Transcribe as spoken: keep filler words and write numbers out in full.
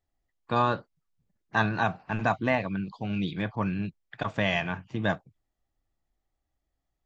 ก็อันอับอันดับแรกอะมันคงหนีไม่พ้นกาแฟเนอะที่แบบ